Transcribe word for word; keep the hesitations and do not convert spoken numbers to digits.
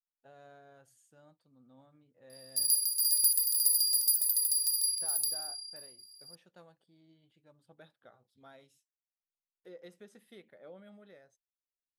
Ah, santo no nome. É... Tá, me dá. Pera aí. Eu vou chutar um aqui, digamos, Roberto Carlos, mas é, especifica, é homem ou mulher?